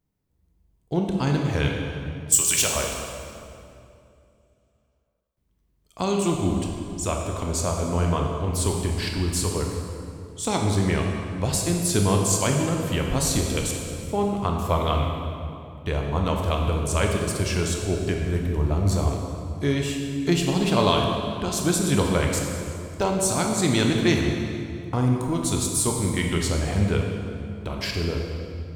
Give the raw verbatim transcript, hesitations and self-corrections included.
und einem Helm zur Sicherheit. Also gut, sagte Kommissarin Neumann und zog den Stuhl zurück. Sagen Sie mir, was in Zimmer zweihundertvier passiert ist, von Anfang an. Der Mann auf der anderen Seite des Tisches hob den Blick nur langsam. Ich, ich war nicht allein, das wissen Sie doch längst. Dann sagen Sie mir, mit wem. Ein kurzes Zucken ging durch seine Hände, dann Stille.